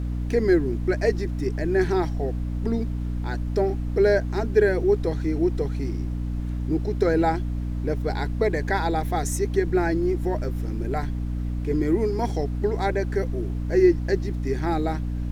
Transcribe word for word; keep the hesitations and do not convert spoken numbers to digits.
Cameroon kple Egypt ene hã xɔ kplu atɔ̃ kple adre wotɔxɛ wotɔxɛ. Nukutɔe la le ƒe akpe ɖeka alafa asieke blaenyi vɔ eve me la, Cameroon mexɔ kplu aɖeke o eye Egypt hã la